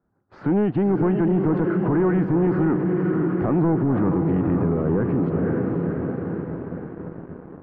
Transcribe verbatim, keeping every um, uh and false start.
スニーキングポイントに到着。これより潜入する。鍛造工場と聞いていたがやけにじゃ。